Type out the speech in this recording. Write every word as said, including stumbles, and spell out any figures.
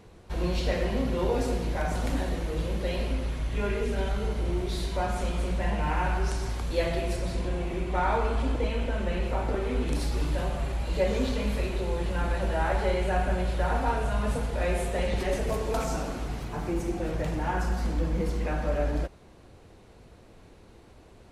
O Ministério mudou essa indicação, né, depois de um tempo, priorizando os pacientes internados e aqueles com síndrome gripal e que tenham também fator de risco. Então, o que a gente tem feito hoje, na verdade, é exatamente dar vazão a, essa, a esse teste dessa população. Aqueles que estão internados com síndrome respiratória aguda